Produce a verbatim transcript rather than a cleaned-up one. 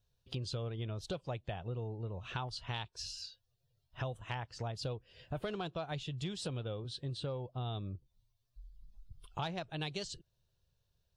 baking soda, you know, stuff like that, little little house hacks, health hacks. Like so, a friend of mine thought I should do some of those, and so um, I have, and I guess